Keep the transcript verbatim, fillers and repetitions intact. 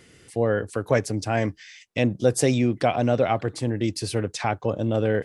for, for quite some time. And let's say you got another opportunity to sort of tackle another